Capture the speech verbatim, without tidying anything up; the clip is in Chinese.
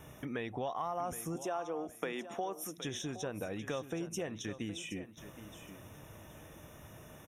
美国阿拉斯加州斐波自治市镇的一个非建制地区。